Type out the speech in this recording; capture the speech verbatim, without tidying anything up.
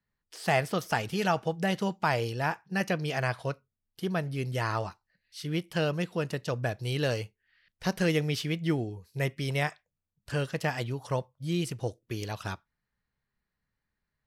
แสนสดใสที่เราพบได้ทั่วไปและน่าจะมีอนาคตที่มันยืนยาวอ่ะชีวิตเธอไม่ควรจะจบแบบนี้เลยถ้าเธอยังมีชีวิตอยู่ในปีเนี้ยเธอก็จะอายุครบยี่สิบหกปีแล้วครับ